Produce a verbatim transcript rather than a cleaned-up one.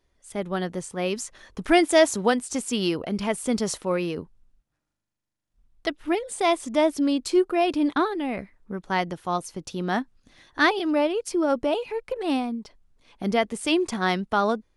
said one of the slaves. "The princess wants to see you and has sent us for you." "The princess does me too great an honor," replied the false Fatima. "I am ready to obey her command," and at the same time followed